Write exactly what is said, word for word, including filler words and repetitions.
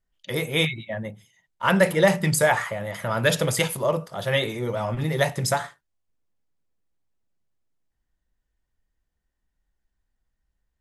ايه ايه يعني؟ عندك اله تمساح، يعني احنا ما عندناش تماسيح في الارض عشان يبقوا عاملين اله تمساح؟